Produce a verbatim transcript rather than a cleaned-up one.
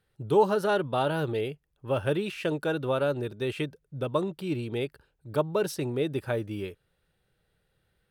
दो हजार बारह में, वह हरीश शंकर द्वारा निर्देशित दबंग की रीमेक गब्बर सिंह में दिखाई दिए।